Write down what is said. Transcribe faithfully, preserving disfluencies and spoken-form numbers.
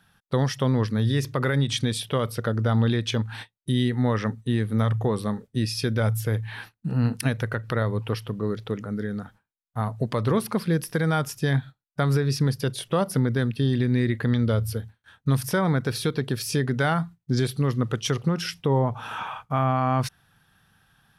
Потому что нужно. Есть пограничная ситуация, когда мы лечим и можем и в наркозом, и с седацией. Это, как правило, то, что говорит Ольга Андреевна. А у подростков лет с тринадцати, там в зависимости от ситуации мы даем те или иные рекомендации. Но в целом это все-таки всегда, здесь нужно подчеркнуть, что а,